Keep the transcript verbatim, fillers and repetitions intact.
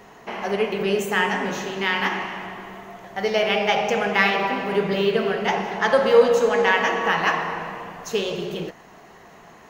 അതൊരു ഡിവൈസാണ്, മെഷീനാണ്. അതിൽ രണ്ടറ്റം ഉണ്ടായിരിക്കും, ഒരു ബ്ലേഡുമുണ്ട്. അതുപയോഗിച്ചുകൊണ്ടാണ് തല ഛേദിക്കുന്നത്.